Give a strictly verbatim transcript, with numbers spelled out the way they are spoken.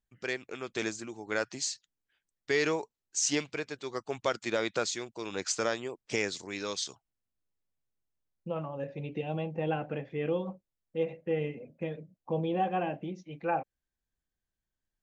siempre en, en hoteles de lujo gratis, pero siempre te toca compartir habitación con un extraño que es ruidoso. No, no, definitivamente la prefiero este, que comida gratis y claro.